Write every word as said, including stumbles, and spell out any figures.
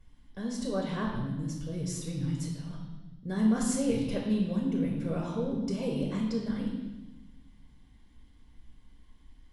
As to what happened in this place three nights ago, I must say it kept me wondering for a whole day and a night.